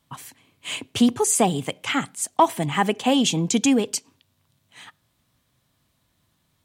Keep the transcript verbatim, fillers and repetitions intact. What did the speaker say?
People say that cats often have occasion to do it.